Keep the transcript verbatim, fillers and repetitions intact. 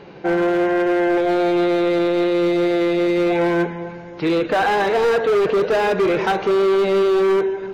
تلك آيات الكتاب الحكيم